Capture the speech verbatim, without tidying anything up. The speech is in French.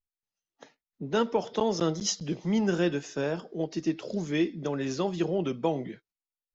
D'importants indices de minerai de fer ont été trouvés dans les environs de Bang.